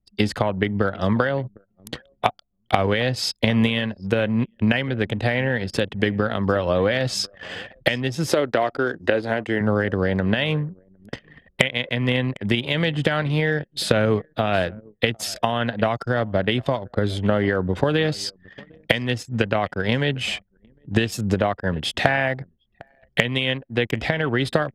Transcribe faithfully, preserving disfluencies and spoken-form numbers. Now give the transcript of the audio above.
is called Big Bear Umbrel O S, and then the n- name of the container is set to Big Bear Umbrel O S, and this is so Docker doesn't have to generate a random name. And, and then the image down here, so uh, it's on Docker Hub by default because there's no error before this, and this is the Docker image. This is the Docker image tag, and then the container restart